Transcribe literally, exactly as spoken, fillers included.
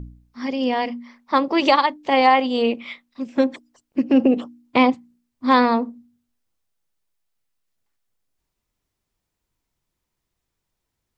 अरे यार, हमको याद था यार ये। ऐस, हाँ।